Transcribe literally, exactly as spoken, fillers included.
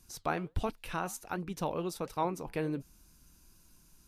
beim Podcast-Anbieter eures Vertrauens auch gerne eine